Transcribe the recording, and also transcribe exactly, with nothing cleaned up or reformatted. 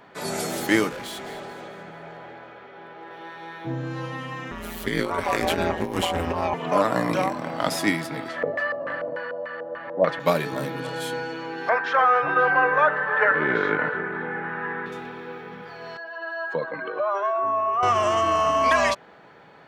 Feel this. Feel the hatred and bullshit in my mind. I see these niggas. Watch body language and shit. I'm trying to live my life together. Yeah. Fuck them though.